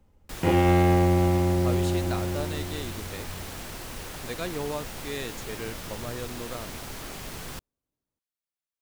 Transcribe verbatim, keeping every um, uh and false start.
다윗이 나단에게 이르되 내가 여호와께 죄를 범하였노라.